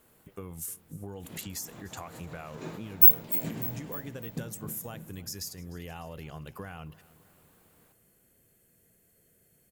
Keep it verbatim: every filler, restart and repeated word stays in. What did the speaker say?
of world peace that you're talking about, you know, would you argue that it does reflect an existing reality on the ground?